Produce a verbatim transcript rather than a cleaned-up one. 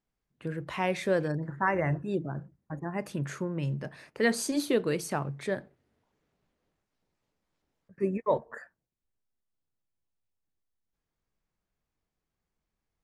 就是拍摄的那个发源地吧，好像还挺出名的。它叫吸血鬼小镇，是 York。